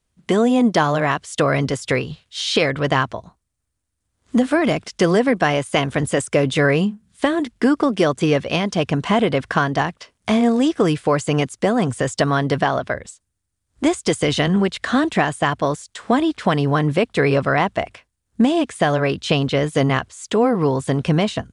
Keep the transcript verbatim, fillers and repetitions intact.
billion-dollar app store industry shared with Apple. The verdict, delivered by a San Francisco jury, found Google guilty of anti-competitive conduct and illegally forcing its billing system on developers. This decision, which contrasts Apple's twenty twenty-one victory over Epic, may accelerate changes in App Store rules and commissions.